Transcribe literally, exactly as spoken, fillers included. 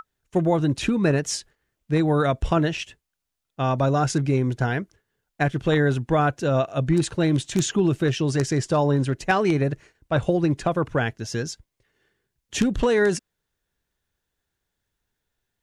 for more than two minutes. They were uh, punished uh, by loss of game time. After players brought uh, abuse claims to school officials, they say Stallings retaliated by holding tougher practices. Two players